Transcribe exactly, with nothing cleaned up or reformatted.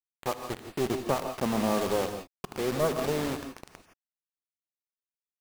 But there's still fat coming out of there. It might move